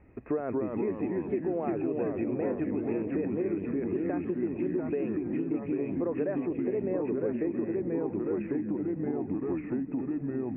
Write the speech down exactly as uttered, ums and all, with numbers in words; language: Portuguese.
Trump disse que com a ajuda de médicos e enfermeiros está se sentindo bem e que um progresso tremendo foi feito, tremendo, foi feito, tremendo, foi feito, tremendo.